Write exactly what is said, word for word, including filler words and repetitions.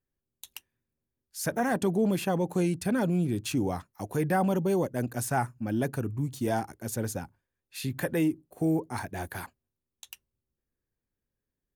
Sadara ta goma sha bakwai tana nuni da cewa akwai damar baiwa ɗan ƙasa mallakar dukiya a ƙasarsa shi kaɗai ko a haɗaka.